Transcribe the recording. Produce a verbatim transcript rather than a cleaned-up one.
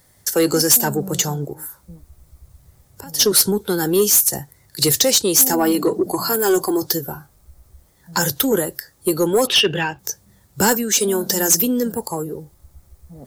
twojego zestawu pociągów. Patrzył smutno na miejsce, gdzie wcześniej stała jego ukochana lokomotywa. Arturek, jego młodszy brat, bawił się nią teraz w innym pokoju.